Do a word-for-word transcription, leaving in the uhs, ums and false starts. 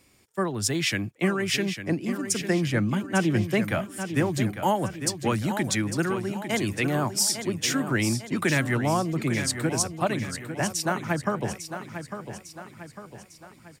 fertilization, aeration, and even some things you might not even think of. They'll do all of it, while you could do literally anything else. With TruGreen, you could have your lawn looking as good as a putting green. That's not hyperbole.